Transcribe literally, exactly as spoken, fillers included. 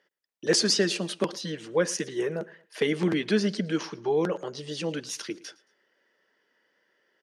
L'association sportive ouasselienne fait évoluer deux équipes de football en divisions de district.